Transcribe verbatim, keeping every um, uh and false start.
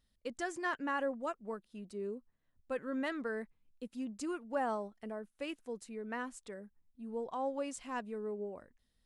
It does not matter what work you do, but remember, if you do it well and are faithful to your master, you will always have your reward.